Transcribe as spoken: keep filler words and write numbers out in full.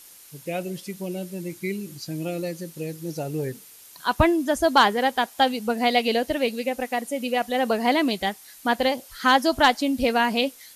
त्या दृष्टिकोनातून देखील संग्रहालयाचे प्रयत्न चालू आहेत. आपण जसं बाजारात आत्ता बघायला गेलो तर वेगवेगळ्या प्रकारचे दिवे आपल्याला बघायला मिळतात, मात्र हा जो प्राचीन ठेवा आहे